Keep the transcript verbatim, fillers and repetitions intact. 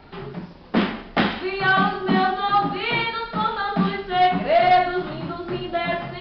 Se aos meus ouvidos contam os segredos lindos indecentes